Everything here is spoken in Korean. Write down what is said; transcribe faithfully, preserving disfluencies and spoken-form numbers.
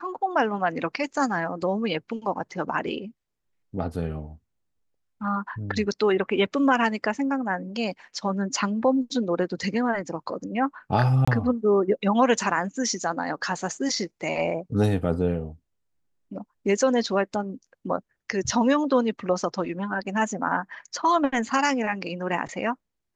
한국말로만 이렇게 했잖아요. 너무 예쁜 것 같아요, 말이. 맞아요. 아, 음. 그리고 또 이렇게 예쁜 말 하니까 생각나는 게 저는 장범준 노래도 되게 많이 들었거든요. 그, 아, 그분도 여- 영어를 잘 안 쓰시잖아요. 가사 쓰실 때. 네, 맞아요. 뭐 예전에 좋아했던 뭐 그 정용돈이 불러서 더 유명하긴 하지만 처음엔 사랑이란 게 이 노래 아세요?